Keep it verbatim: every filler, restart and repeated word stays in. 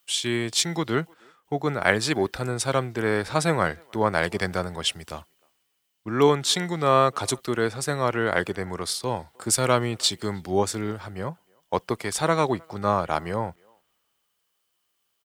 없이 친구들 혹은 알지 못하는 사람들의 사생활 또한 알게 된다는 것입니다. 물론 친구나 가족들의 사생활을 알게 됨으로써 그 사람이 지금 무엇을 하며 어떻게 살아가고 있구나 라며